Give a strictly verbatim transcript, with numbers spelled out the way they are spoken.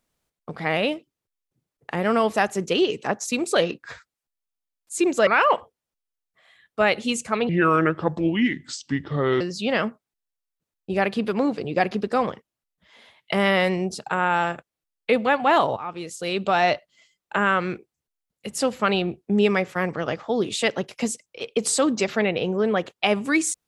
Okay. I don't know if that's a date. That seems like, seems like I'm out. But he's coming here in a couple weeks because, you know, you got to keep it moving. You got to keep it going. And uh, it went well, obviously. But um, it's so funny. Me and my friend were like, holy shit. Like, because it's so different in England. Like every